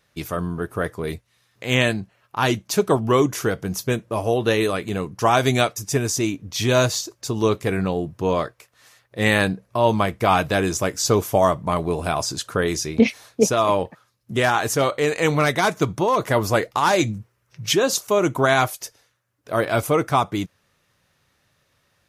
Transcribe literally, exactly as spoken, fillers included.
if I remember correctly. And I took a road trip and spent the whole day, like, you know, driving up to Tennessee just to look at an old book. And, oh my God, that is like so far up my wheelhouse. It's crazy. So, yeah. So, and, and when I got the book, I was like, I just photographed, or I photocopied